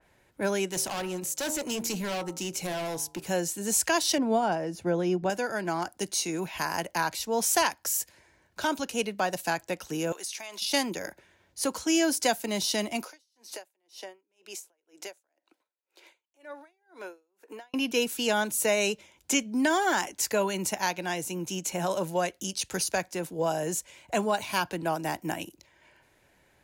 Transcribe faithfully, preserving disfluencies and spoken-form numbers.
Really, this audience doesn't need to hear all the details because the discussion was really whether or not the two had actual sex, complicated by the fact that Cleo is transgender. So Cleo's definition and Christian's definition may be slightly different. In a rare move, ninety day fiancé did not go into agonizing detail of what each perspective was and what happened on that night.